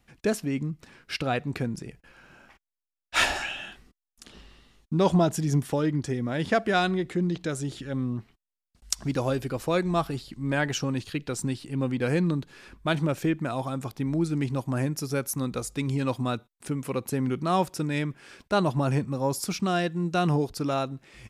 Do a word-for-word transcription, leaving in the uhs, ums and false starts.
Deswegen streiten können sie. Nochmal zu diesem Folgenthema. Ich habe ja angekündigt, dass ich ähm, wieder häufiger Folgen mache. Ich merke schon, ich kriege das nicht immer wieder hin und manchmal fehlt mir auch einfach die Muse, mich nochmal hinzusetzen und das Ding hier nochmal fünf oder zehn Minuten aufzunehmen, dann nochmal hinten raus zu schneiden, dann hochzuladen.